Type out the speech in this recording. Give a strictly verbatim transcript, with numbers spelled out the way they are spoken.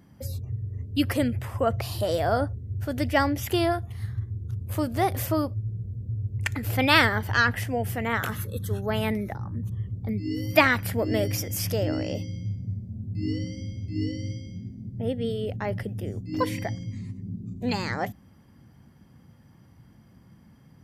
you can prepare for the jump scare. For the for FNAF, actual FNAF, it's random, and that's what makes it scary. Maybe I could do push trap now.